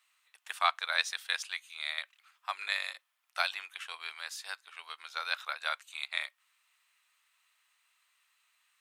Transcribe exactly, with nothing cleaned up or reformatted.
इत्तिफाक की राय से फ़ैसले किए हैं। हमने तालीम के शोबे में, सेहत के शोबे में ज़्यादा अखराजात किए हैं।